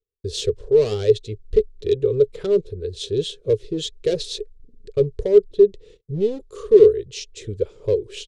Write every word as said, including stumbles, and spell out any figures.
the surprise depicted on the countenances of his guests imparted new courage to the host.